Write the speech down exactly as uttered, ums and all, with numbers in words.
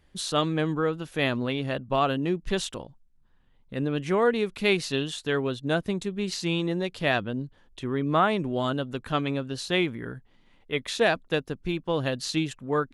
some member of the family had bought a new pistol. In the majority of cases, there was nothing to be seen in the cabin to remind one of the coming of the Savior, except that the people had ceased work